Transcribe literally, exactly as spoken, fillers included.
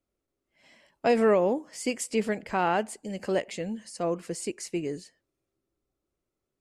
Overall, six different cards in the collection sold for six figures.